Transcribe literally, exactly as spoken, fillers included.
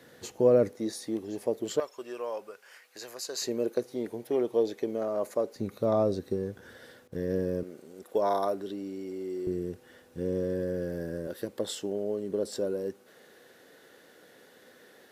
Scuola artistica, così ho fatto un sacco di robe, che se facessi i mercatini con tutte le cose che mi ha fatto in casa, che eh, quadri, eh, acchiappasogni, braccialetti.